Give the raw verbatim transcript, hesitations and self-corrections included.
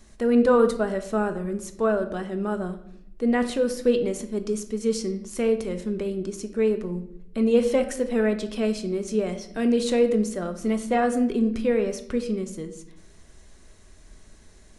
Though indulged by her father and spoiled by her mother, the natural sweetness of her disposition saved her from being disagreeable, and the effects of her education as yet only showed themselves in a thousand imperious prettinesses,